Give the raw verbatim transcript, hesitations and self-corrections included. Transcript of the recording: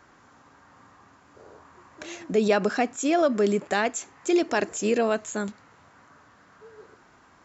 Да я бы хотела бы летать, телепортироваться.